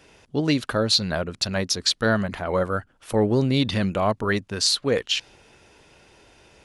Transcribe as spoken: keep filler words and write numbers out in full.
We'll leave Carson out of tonight's experiment, however, for we'll need him to operate this switch.